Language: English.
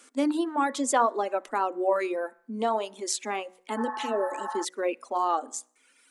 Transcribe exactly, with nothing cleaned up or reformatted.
Then he marches out like a proud warrior, knowing his strength and the power of his great claws.